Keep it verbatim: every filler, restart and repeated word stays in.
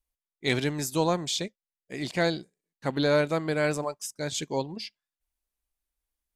Evrimimizde olan bir şey. E, ilkel kabilelerden beri her zaman kıskançlık olmuş.